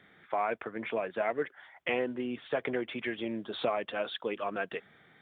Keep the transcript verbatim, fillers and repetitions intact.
five provincialized average, and the secondary teachers union decide to escalate on that day.